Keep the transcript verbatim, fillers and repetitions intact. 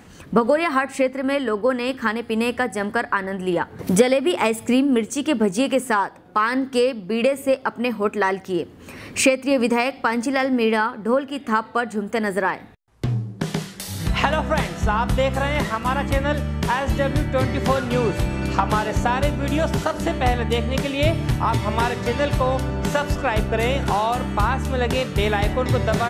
भगोरिया हाट क्षेत्र में लोगों ने खाने पीने का जमकर आनंद लिया। जलेबी, आइसक्रीम, मिर्ची के भजिए के साथ पान के बीड़े से अपने होठ लाल किए। क्षेत्रीय विधायक पांचीलाल मीणा ढोल की थाप पर झूमते नजर आए। हेलो फ्रेंड्स, आप देख रहे हैं हमारा channel S W twenty four news. हमारे सारे वीडियो सबसे पहले देखने के लिए आप हमारे चैनल को सब्सक्राइब करें और पास में लगे बेल आइकन को दबा